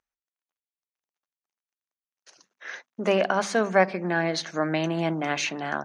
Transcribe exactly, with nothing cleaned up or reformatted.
They also recognized Romanian nationality.